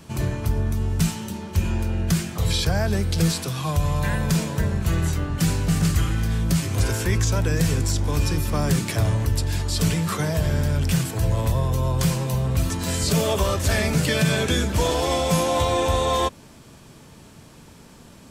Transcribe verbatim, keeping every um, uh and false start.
Av kärlek, lust och hat. Vi måste fixa dig ett Spotify-account så din själ kan få mat. Så vad tänker du på?